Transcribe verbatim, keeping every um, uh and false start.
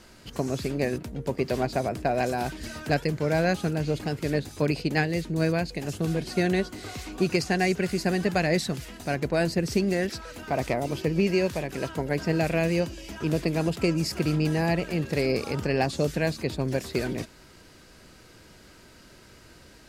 como single un poquito más avanzada la, la temporada. Son las dos canciones originales, nuevas, que no son versiones y que están ahí precisamente para eso, para que puedan ser singles, para que hagamos el vídeo, para que las pongáis en la radio y no tengamos que discriminar entre, entre las otras que son versiones.